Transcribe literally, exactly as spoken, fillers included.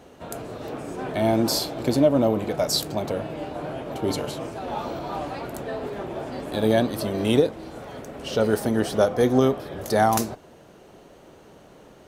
And because you never know when you get that splinter, tweezers. And again, if you need it, shove your fingers to that big loop, down,